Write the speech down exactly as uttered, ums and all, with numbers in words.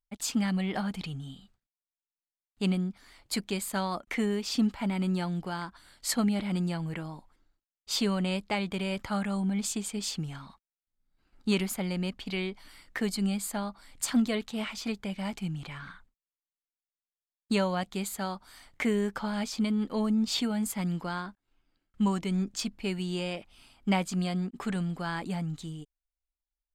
칭함을 얻으리니 이는 주께서 그 심판하는 영과 소멸하는 영으로 시온의 딸들의 더러움을 씻으시며 예루살렘의 피를 그 중에서 청결케 하실 때가 됨이라. 여호와께서 그 거하시는 온 시온산과 모든 지폐 위에 낮이면 구름과 연기,